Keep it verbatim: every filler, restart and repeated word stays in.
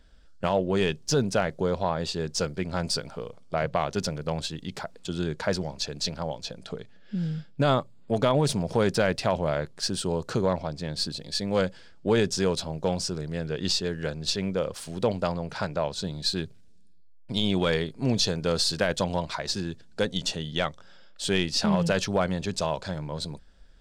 然后我也正在规划一些整并和整合，来把这整个东西一开就是开始往前进和往前推。嗯，那我刚刚为什么会再跳回来是说客观环境的事情，是因为我也只有从公司里面的一些人心的浮动当中看到的事情是，你以为目前的时代状况还是跟以前一样，所以想要再去外面去找找看有没有什么